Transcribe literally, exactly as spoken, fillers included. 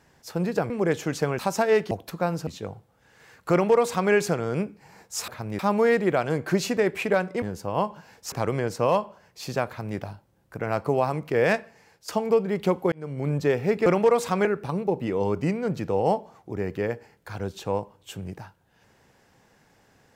선지자 인물의 출생을 사사의 독특한 서이죠. 그러므로 사무엘서는 사무엘이라는 그 시대에 필요한 인물에서 다루면서 시작합니다. 그러나 그와 함께 성도들이 겪고 있는 문제 해결, 그러므로 사무엘 방법이 어디 있는지도 우리에게 가르쳐 줍니다.